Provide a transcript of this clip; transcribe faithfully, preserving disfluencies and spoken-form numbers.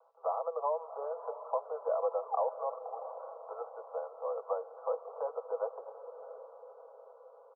warmen Raum sehr schön trocknet, der aber dann auch noch gut belüftet sein soll, weil die Feuchtigkeit auf der Wäsche